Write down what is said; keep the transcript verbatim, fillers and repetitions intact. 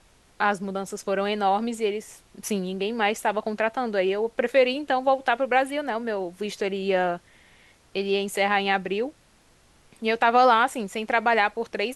as mudanças foram enormes e eles, sim, ninguém mais estava contratando. Aí eu preferi então voltar pro Brasil, né? O meu visto ele ia, ele ia encerrar em abril. E eu tava lá, assim, sem trabalhar por três